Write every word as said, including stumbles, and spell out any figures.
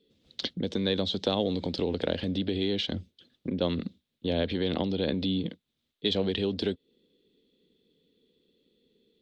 met de Nederlandse taal onder controle krijgen en die beheersen. En dan ja, heb je weer een andere en die is alweer heel druk.